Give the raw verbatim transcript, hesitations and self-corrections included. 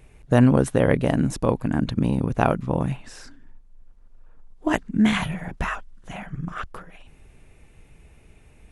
Then was there again spoken unto me without voice, What matter about their mockery?